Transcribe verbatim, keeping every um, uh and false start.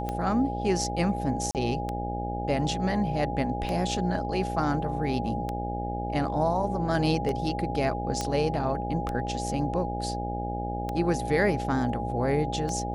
From his infancy, Benjamin had been passionately fond of reading, and all the money that he could get was laid out in purchasing books. He was very fond of voyages